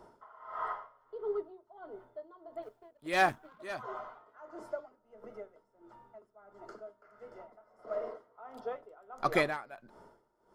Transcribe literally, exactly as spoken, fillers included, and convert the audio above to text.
Even with you on, the numbers ain't still... Yeah, yeah. I just don't want to be a video vixen, hence why I didn't go for the video. That's just what it is. I enjoyed it. I loved it. Okay, now...